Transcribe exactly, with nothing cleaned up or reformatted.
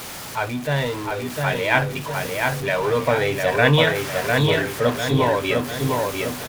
Habita en el Paleártico, la Europa mediterránea y el Próximo Oriente.